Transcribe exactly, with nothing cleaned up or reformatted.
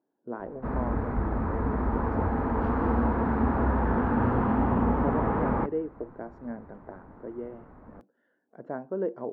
หลายองค์กรเพราะว่ายังไม่ได้โฟกัสงานต่างๆก็แย่นะครับอาจารย์ก็เลยเอา